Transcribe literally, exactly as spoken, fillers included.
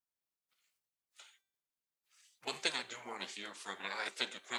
One thing I do want to hear from you, I think it